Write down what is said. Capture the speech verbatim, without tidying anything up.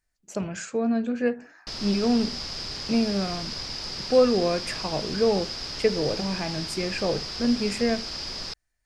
怎么说呢？就是你用那个菠萝炒肉，这个我倒还能接受。问题是